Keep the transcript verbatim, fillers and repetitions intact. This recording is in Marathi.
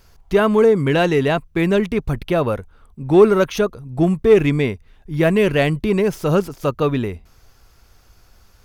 त्यामुळे मिळालेल्या पेनल्टी फटक्यावर गोलरक्षक गुम्पे रिमे याने रॅन्टीने सहज चकविले.